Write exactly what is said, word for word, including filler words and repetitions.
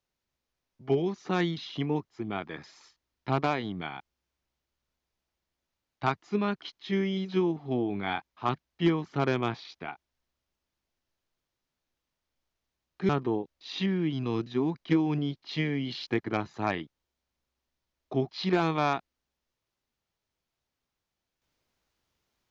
防災下妻です。ただいま、竜巻注意情報が発表されました。など周囲の状況に注意してください。こちらは